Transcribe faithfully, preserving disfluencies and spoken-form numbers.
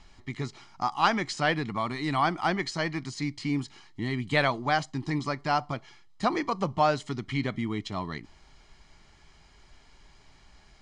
because uh, I'm excited about it. You know, I'm I'm excited to see teams you know, maybe get out west and things like that. But tell me about the buzz for the P W H L right now.